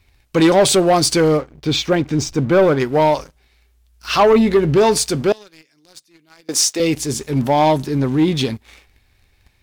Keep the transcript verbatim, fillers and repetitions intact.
but he also wants to, to strengthen stability. Well, how are you going to build stability unless the United States is involved in the region?